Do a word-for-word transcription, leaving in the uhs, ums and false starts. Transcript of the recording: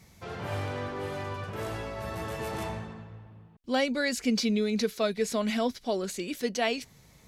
Labor is continuing to focus on health policy for day